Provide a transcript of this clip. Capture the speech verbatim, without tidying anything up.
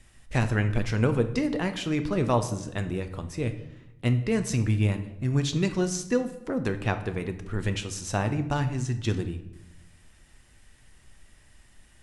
Catherine Petronova did actually play valses and the Éconcert, and dancing began, in which Nicholas still further captivated the provincial society by his agility.